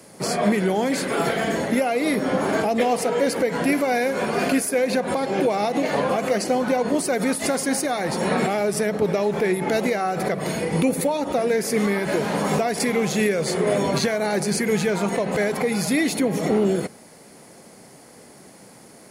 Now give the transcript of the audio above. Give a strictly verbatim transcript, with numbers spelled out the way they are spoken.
milhões, e aí a nossa perspectiva é que seja pactuado a questão de alguns serviços essenciais, a exemplo da U T I pediátrica, do fortalecimento das cirurgias gerais e cirurgias ortopédicas. Existe um, um